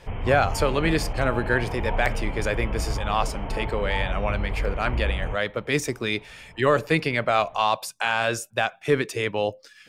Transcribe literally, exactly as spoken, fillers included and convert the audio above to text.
Yeah. So let me just kind of regurgitate that back to you, because I think this is an awesome takeaway and I want to make sure that I'm getting it right. But basically, you're thinking about ops as that pivot table